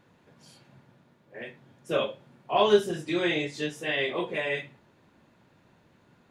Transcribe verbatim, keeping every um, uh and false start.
Right? So all this is doing is just saying, okay,